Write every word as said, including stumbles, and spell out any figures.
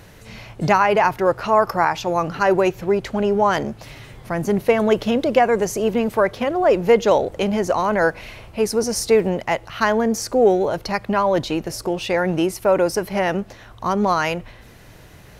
Died after a car crash along Highway three twenty-one. Friends and family came together this evening for a candlelight vigil in his honor. Hayes was a student at Highland School of Technology. The school sharing these photos of him online.